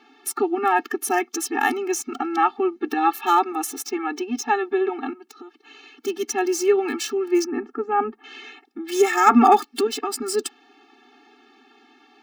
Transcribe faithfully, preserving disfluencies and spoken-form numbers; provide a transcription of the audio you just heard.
Corona hat gezeigt, dass wir einiges an Nachholbedarf haben, was das Thema digitale Bildung anbetrifft, Digitalisierung im Schulwesen insgesamt. Wir haben auch durchaus eine Situation,